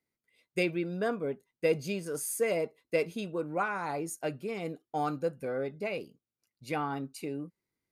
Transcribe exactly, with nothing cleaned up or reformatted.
They remembered that Jesus said that he would rise again on the third day. John two,